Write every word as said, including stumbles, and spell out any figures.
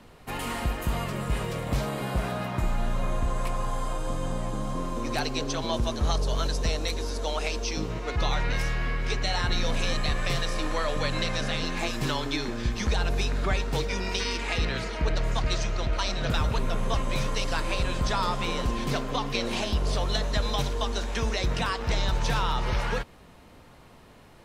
You gotta get your motherfucking hustle. Understand niggas is gonna hate you regardless. Get that out of your head, that fantasy world where niggas ain't hating on you. You gotta be grateful, you need haters. What the fuck is you complaining about? What the fuck do you think a hater's job is? To fucking hate, so let them motherfuckers do their goddamn job. What